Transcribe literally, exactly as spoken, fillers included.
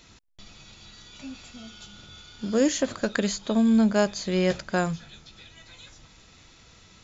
вышивка крестом многоцветка